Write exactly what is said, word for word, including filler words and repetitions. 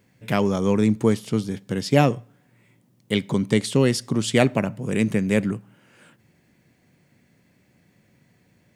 recaudador de impuestos despreciado. El contexto es crucial para poder entenderlo.